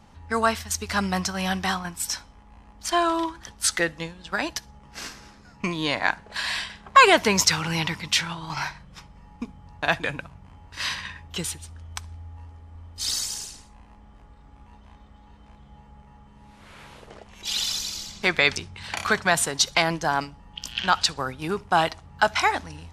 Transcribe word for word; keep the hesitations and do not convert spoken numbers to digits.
Your wife has become mentally unbalanced. So, that's good news, right? Yeah. I got things totally under control. I don't know. Kisses. Hey, baby. Quick message, and, um, not to worry you, but apparently